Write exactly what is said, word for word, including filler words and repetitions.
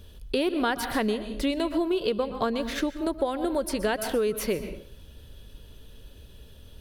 এর মাঝখানে তৃণভূমি এবং অনেক শুকনো পর্ণমোচী গাছ রয়েছে।